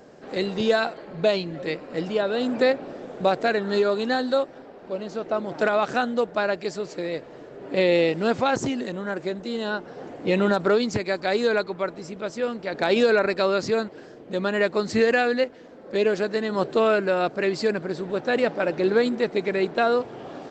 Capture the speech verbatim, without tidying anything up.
el día veinte. El día veinte va a estar el medio aguinaldo, con eso estamos trabajando para que eso se dé. Eh, no es fácil en una Argentina y en una provincia que ha caído la coparticipación, que ha caído la recaudación de manera considerable, pero ya tenemos todas las previsiones presupuestarias para que el veinte esté acreditado